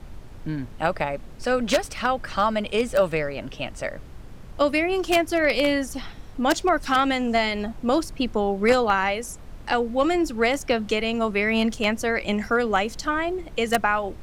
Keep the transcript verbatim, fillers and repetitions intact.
Mm, okay. So just how common is ovarian cancer? Ovarian cancer is much more common than most people realize. A woman's risk of getting ovarian cancer in her lifetime is about